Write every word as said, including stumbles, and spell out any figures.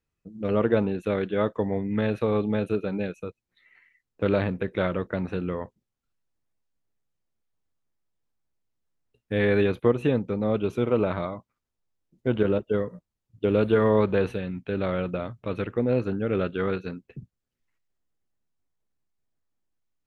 No lo organizó, lleva como un mes o dos meses en esas. Entonces la gente, claro, canceló. Eh, diez por ciento, no, yo estoy relajado. Pues Yo la llevo, yo la llevo decente, la verdad. Para hacer con esa señora la llevo decente.